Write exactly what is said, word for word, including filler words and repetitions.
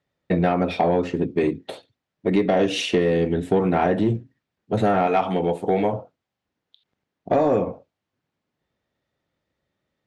إني أعمل حواوشي في البيت. بجيب عيش آه، من الفرن عادي، مثلا على لحمة مفرومة. آه.